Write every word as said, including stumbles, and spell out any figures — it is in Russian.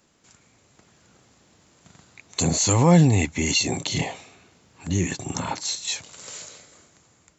танцевальные песенки девятнадцать